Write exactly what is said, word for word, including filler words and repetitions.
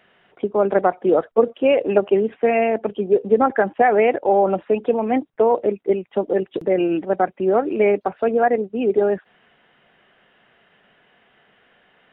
chico, el repartidor, porque lo que dice, porque yo, yo no alcancé a ver, o no sé en qué momento el, el, el, el del repartidor le pasó a llevar el vidrio de